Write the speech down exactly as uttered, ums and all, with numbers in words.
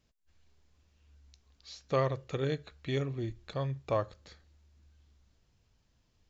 стар трек первый контакт